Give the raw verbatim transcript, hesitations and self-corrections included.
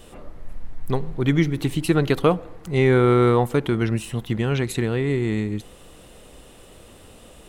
Non, au début je m'étais fixé vingt-quatre heures et euh, en fait bah, je me suis senti bien, j'ai accéléré et